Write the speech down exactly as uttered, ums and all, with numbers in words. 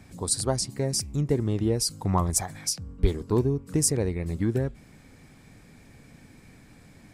cosas básicas, intermedias como avanzadas, pero todo te será de gran ayuda